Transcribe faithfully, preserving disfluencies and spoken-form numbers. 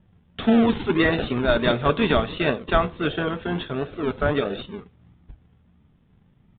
凸四边形的两条对角线将自身分成四个三角形。